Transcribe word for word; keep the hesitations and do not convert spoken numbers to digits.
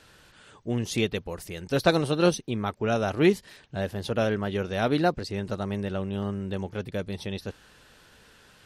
un siete por ciento. Está con nosotros Inmaculada Ruiz, la defensora del Mayor de Ávila, presidenta también de la Unión Democrática de Pensionistas.